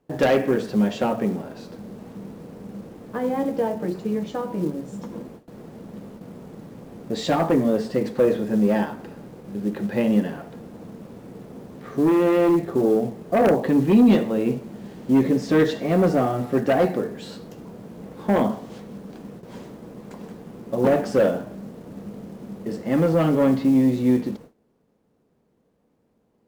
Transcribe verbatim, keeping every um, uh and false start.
diapers to my shopping list. I added diapers to your shopping list. The shopping list takes place within the app, the companion app. Pretty cool. Oh, conveniently, you can search Amazon for diapers. Huh. Alexa, is Amazon going to use you to